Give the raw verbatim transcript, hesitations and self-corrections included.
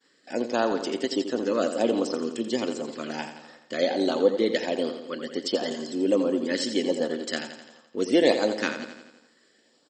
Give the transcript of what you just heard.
An kawo wacce ita ce kan gaba tsarin masarautun jihar Zamfara ta yi Allah wadda da harin wanda ta ce a yanzu lamarin ya shige nazarinta. Wazirin Anka